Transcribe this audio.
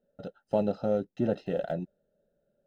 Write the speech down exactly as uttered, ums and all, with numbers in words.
found her guilty and